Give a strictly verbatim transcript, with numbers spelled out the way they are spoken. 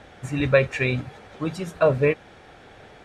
easily by train, which is a very